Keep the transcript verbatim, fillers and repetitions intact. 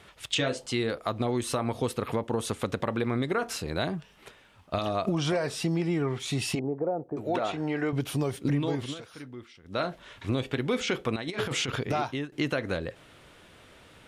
в части одного из самых острых вопросов, это проблема миграции, да? Уже ассимилировавшиеся мигранты да. очень не любят вновь прибывших. Но вновь прибывших, да? Вновь прибывших, понаехавших да. и, и, и так далее.